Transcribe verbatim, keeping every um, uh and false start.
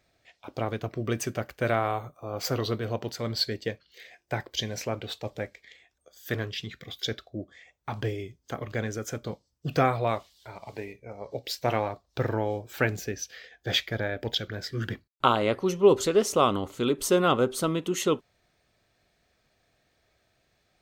a právě ta publicita, která se rozeběhla po celém světě, tak přinesla dostatek finančních prostředků, aby ta organizace to utáhla a aby obstarala pro Francis veškeré potřebné služby. A jak už bylo předesláno, Philip se na Web Summitu šel